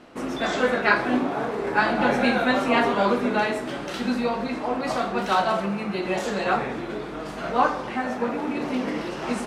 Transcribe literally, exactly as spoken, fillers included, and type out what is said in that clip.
Special as a captain, and in terms of the influence he has on all of you guys, because you always always talk about Dada bringing in the aggressive era. What has, what do you think is